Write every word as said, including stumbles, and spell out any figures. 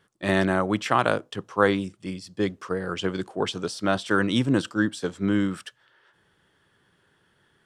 And uh, we try to, to pray these big prayers over the course of the semester. And even as groups have moved